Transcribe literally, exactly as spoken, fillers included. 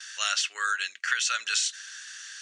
last word. And Chris, I'm just